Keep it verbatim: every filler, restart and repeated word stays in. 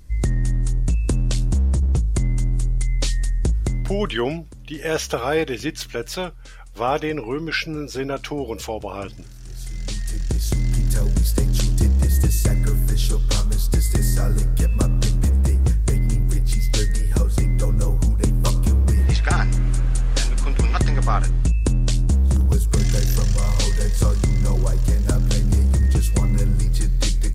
Podium, die erste Reihe der Sitzplätze, war den römischen Senatoren vorbehalten. He's gone, and we couldn't do nothing about it.